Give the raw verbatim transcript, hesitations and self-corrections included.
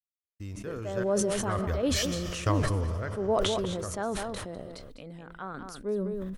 There was a foundation in truth for what she herself had heard in her aunt's room.